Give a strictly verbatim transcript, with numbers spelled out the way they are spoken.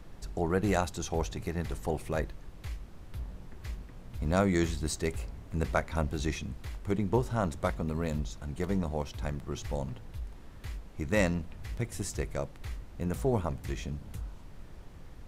He's already asked his horse to get into full flight. He now uses the stick in the backhand position, putting both hands back on the reins and giving the horse time to respond. He then picks the stick up in the forehand position